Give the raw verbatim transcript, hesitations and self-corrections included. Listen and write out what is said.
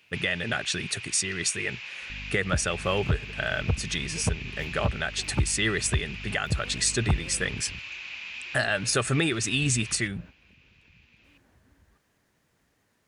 again and actually took it seriously and gave myself over um, to Jesus and, and God, and actually took it seriously and began to actually study these things. Um, so for me, it was easy to